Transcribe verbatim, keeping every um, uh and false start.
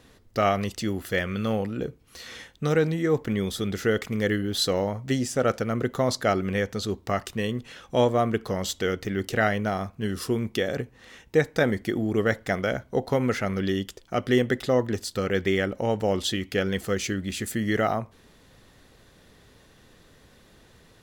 åtta nittiofem noll. Några nya opinionsundersökningar i U S A visar att den amerikanska allmänhetens uppbackning av amerikanskt stöd till Ukraina nu sjunker. Detta är mycket oroväckande och kommer sannolikt att bli en beklagligt större del av valcykeln inför tjugo tjugofyra.